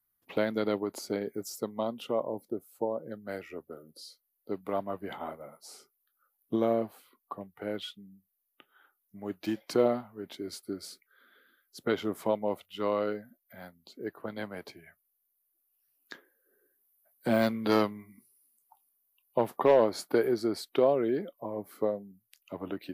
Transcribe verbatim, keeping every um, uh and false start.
plane that I would say it's the mantra of the four immeasurables, the Brahma-viharas. Love, compassion, mudita, which is this special form of joy, and equanimity. And um, of course, there is a story of um, Avalokiteshvara